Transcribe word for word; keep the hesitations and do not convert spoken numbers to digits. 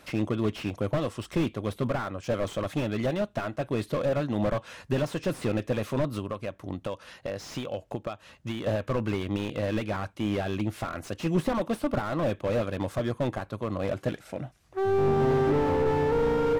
cinque due cinque. Quando fu scritto questo brano, cioè verso la fine degli anni ottanta, questo era il numero dell'associazione Telefono Azzurro, che appunto eh, si occupa di eh, problemi eh, legati all'infanzia. Ci gustiamo questo brano e poi avremo Fabio Concato con noi al telefono.